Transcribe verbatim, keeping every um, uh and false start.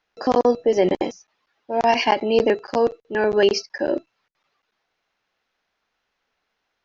Cold business, for I had neither coat nor waistcoat.